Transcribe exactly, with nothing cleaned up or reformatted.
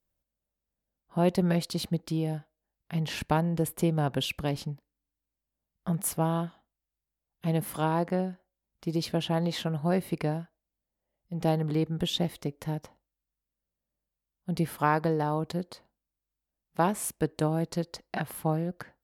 Heute möchte ich mit dir ein spannendes Thema besprechen. Und zwar eine Frage, die dich wahrscheinlich schon häufiger in deinem Leben beschäftigt hat. Und die Frage lautet: Was bedeutet Erfolg